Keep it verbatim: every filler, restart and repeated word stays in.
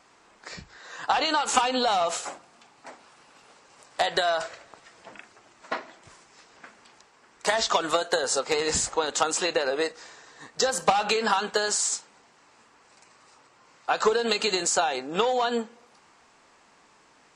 I did not find love at the cash converters. Okay, just going to translate that a bit. Just bargain hunters. I couldn't make it inside. No one